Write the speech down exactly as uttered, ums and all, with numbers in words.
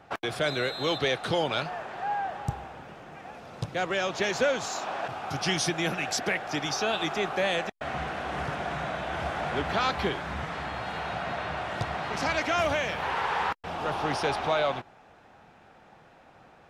Defender, it will be a corner. Gabriel Jesus producing the unexpected. He certainly did there. Lukaku. He's had a go here. Referee says play on.